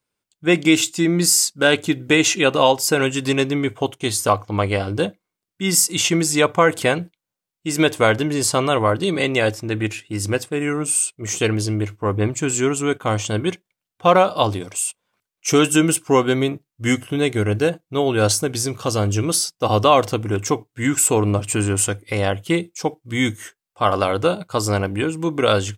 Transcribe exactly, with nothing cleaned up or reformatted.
Ve geçtiğimiz belki beş ya da altı sene önce dinlediğim bir podcast'te aklıma geldi. Biz işimizi yaparken hizmet verdiğimiz insanlar var değil mi? En nihayetinde bir hizmet veriyoruz. Müşterimizin bir problemi çözüyoruz ve karşına bir para alıyoruz. Çözdüğümüz problemin büyüklüğüne göre de ne oluyor aslında? Bizim kazancımız daha da artabiliyor. Çok büyük sorunlar çözüyorsak eğer ki çok büyük paralarda kazanabiliyoruz. Bu birazcık